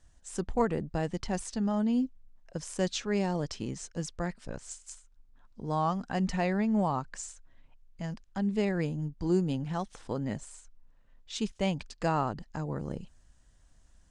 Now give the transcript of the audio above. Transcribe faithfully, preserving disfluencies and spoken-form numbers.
supported by the testimony of such realities as breakfasts, long untiring walks, and unvarying blooming healthfulness. She thanked God hourly.